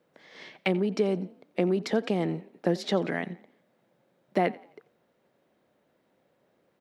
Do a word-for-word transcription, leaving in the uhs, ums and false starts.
And we did, and we took in those children that